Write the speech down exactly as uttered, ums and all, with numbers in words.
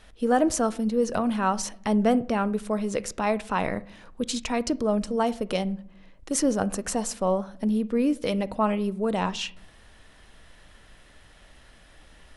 He let himself into his own house and bent down before his expired fire, which he tried to blow into life again. This was unsuccessful, and he breathed in a quantity of wood ash.